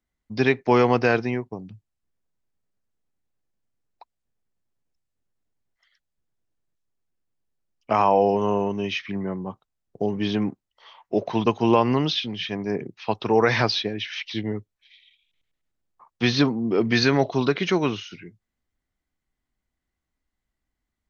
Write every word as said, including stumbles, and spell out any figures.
Direkt boyama derdin yok onda. Aa onu, onu hiç bilmiyorum bak. O bizim okulda kullandığımız için şimdi fatura oraya yaz yani hiçbir fikrim yok. Bizim bizim okuldaki çok uzun sürüyor.